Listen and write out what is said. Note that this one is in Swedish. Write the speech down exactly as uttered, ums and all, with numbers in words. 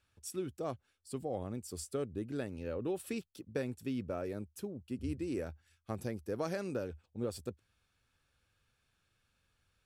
Sluta så var han inte så stöddig längre och då fick Bengt Wiberg en tokig idé. Han tänkte, vad händer om jag sätter